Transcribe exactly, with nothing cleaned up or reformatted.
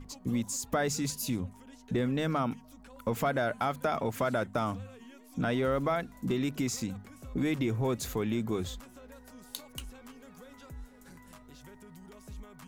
with spicy stew. Dem name am Ofada after Ofada town. Na Yoruba delicacy wey dey hot for Lagos.